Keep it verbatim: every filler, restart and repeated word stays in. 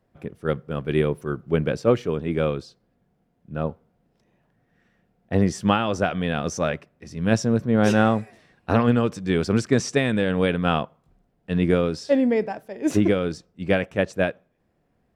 for a you know, video for WynnBET Social, and he goes, no. And he smiles at me, and I was like, is he messing with me right now? I don't really know what to do, so I'm just going to stand there and wait him out. And he goes... And he made that face. He goes, you got to catch that